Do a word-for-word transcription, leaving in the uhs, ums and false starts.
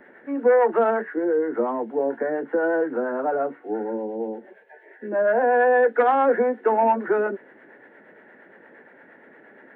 Il faut fâcher, j'envoie qu'un seul verre à la fois. Mais quand je tombe, je